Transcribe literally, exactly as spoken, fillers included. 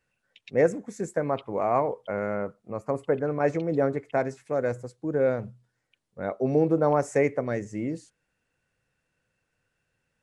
Mesmo com o sistema atual, uh, nós estamos perdendo mais de um milhão de hectares de florestas por ano. Uh, o mundo não aceita mais isso.